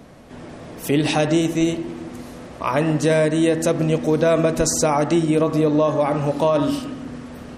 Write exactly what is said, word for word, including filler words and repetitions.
في الحديث عن جارية بن قدامة السعدي رضي الله عنه قال: